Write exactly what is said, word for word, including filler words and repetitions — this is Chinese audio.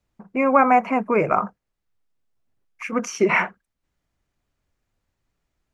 因为外卖太贵了，吃不起。